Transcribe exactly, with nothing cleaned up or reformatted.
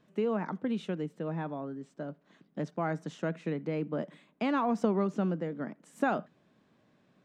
Still, I'm pretty sure they still have all of this stuff as far as the structure today. But and I also wrote some of their grants. So